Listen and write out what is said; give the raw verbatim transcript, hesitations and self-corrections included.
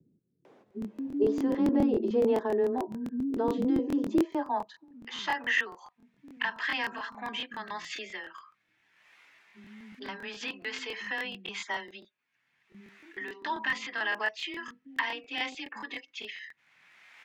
Il se réveille généralement dans une ville différente chaque jour, après avoir conduit pendant six heures. La musique de ses feuilles est sa vie. Le temps passé dans la voiture a été assez productif.